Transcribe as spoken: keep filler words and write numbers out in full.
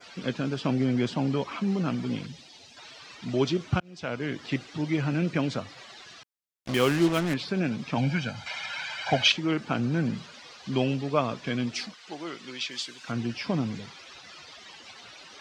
애틀랜타 성경교회 성도 한 분 한 분이 모집한 자를 기쁘게 하는 병사, 면류관을 쓰는 경주자, 곡식을 받는 농부가 되는 축복을 누리실 수 있게 간절히 축원합니다.